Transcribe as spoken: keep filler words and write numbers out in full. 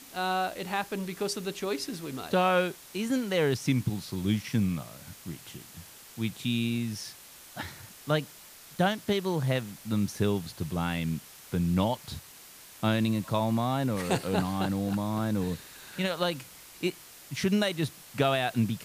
uh, it happened because of the choices we made. So isn't there a simple solution, though, Richard, which is, like, don't people have themselves to blame for not owning a coal mine or an iron ore mine? Or, you know, like, it, shouldn't they just go out and be